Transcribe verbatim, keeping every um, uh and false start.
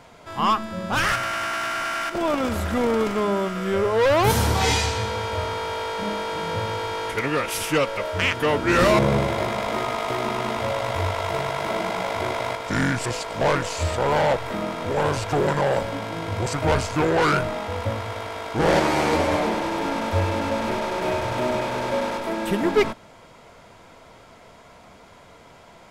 Huh? Ah! What is going on here? Oh! Can I gotta shut the fuck up here? Jesus Christ, shut up! What is going on? What's you guys doing? Can you be